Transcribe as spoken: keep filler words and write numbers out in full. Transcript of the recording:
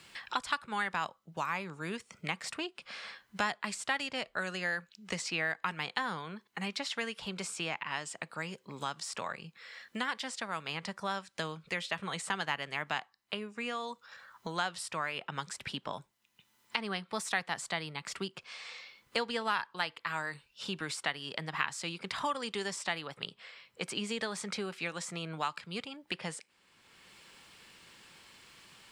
I'll talk more about why Ruth next week, but I studied it earlier this year on my own, and I just really came to see it as a great love story. Not just a romantic love, though there's definitely some of that in there, but a real love story amongst people. Anyway, we'll start that study next week. It'll be a lot like our Hebrew study in the past, so you can totally do this study with me. It's easy to listen to if you're listening while commuting, because